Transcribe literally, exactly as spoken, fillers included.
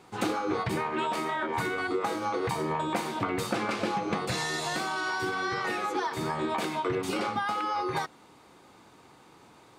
Keep on